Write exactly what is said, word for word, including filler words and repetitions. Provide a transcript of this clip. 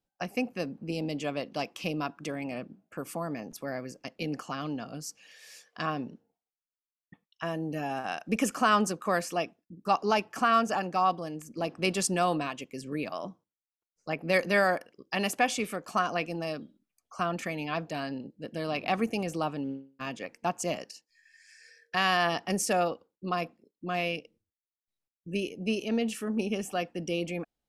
I think the the image of it like came up during a performance where I was in Clown Nose. Um, and uh, because clowns, of course, like go, like clowns and goblins, like they just know magic is real. Like there there are, and especially for clown, like in the clown training I've done, that they're like, everything is love and magic. That's it. Uh, and so my my the the image for me is like the daydream.